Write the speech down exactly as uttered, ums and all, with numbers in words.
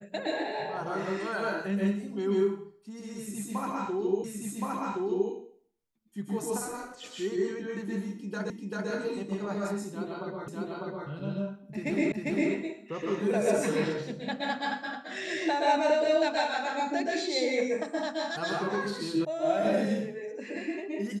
Parada, é, é meu que se fartou, se fartou, ficou satisfeito, ele teve que dar, que dar tempo para aquela respirada bacana, entendeu? Para poder ser. Tava tão cheio. Tava tão cheio.